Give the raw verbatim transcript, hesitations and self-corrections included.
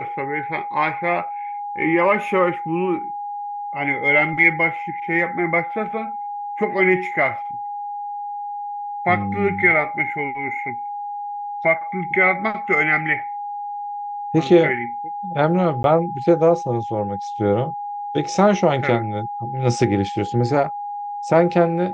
Mesela aşağı e, yavaş yavaş bunu hani öğrenmeye başlayıp şey yapmaya başlarsan çok öne çıkarsın. Farklılık Hmm. yaratmış olursun. Farklılık yaratmak da önemli. Onu Peki söyleyeyim. Emre, ben bir şey daha sana sormak istiyorum. Peki sen şu an Tabii. kendini nasıl geliştiriyorsun? Mesela sen kendini